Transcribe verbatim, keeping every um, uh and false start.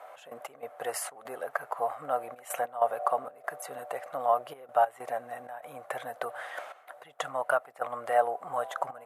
Ti mi presudile kako mnogi misle nove komunikacione tehnologije bazirane na internetu. Pričamo o kapitalnom delu moć komunikacije